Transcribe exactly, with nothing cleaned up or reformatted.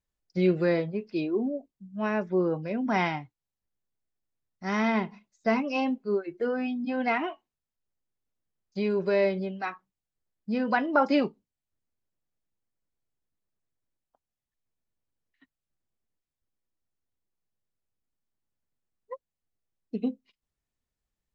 chiều về như kiểu hoa vừa méo mà. À, sáng em cười tươi như nắng, chiều về nhìn mặt như bánh bao thiêu.